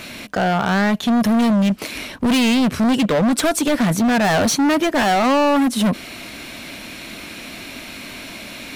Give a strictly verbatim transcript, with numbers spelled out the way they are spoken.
아, 김동현님, 우리 분위기 너무 처지게 가지 말아요. 신나게 가요. 해주셨